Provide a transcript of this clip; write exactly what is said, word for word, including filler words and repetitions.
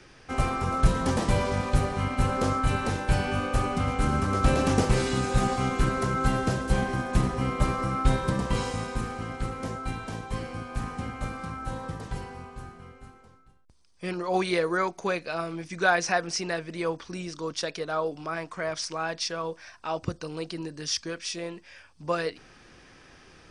And oh yeah, real quick, um, if you guys haven't seen that video, please go check it out. Minecraft slideshow. I'll put the link in the description. But